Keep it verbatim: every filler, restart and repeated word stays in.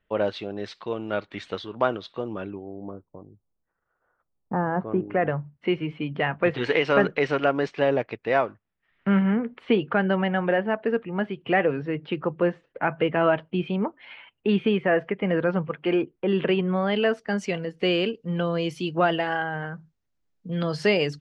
colaboraciones con artistas urbanos, con Maluma, con, Ah, sí, con... claro. Sí, sí, sí, ya. Pues, Entonces, esa, cuan- esa es la mezcla de la que te hablo. ujú, sí, cuando me nombras a Peso Pluma, sí, claro, ese chico pues ha pegado hartísimo. Y sí, sabes que tienes razón, porque el, el ritmo de las canciones de él no es igual a, no sé, es